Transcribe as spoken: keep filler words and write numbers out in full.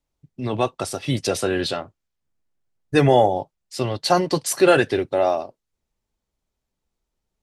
のばっかさ、フィーチャーされるじゃん。でも、その、ちゃんと作られてるから、